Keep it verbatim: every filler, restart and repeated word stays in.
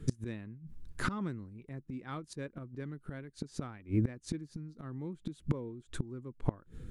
then, commonly at the outset of democratic society, that citizens are most disposed to live apart.